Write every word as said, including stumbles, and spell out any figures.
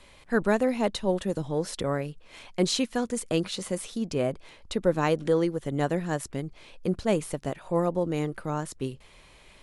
Her brother had told her the whole story, and she felt as anxious as he did to provide Lily with another husband in place of that horrible man Crosby.